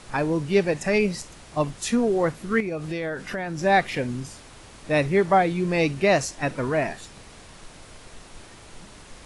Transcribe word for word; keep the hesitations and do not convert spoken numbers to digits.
I will give a taste of two or three of their transactions, that hereby you may guess at the rest.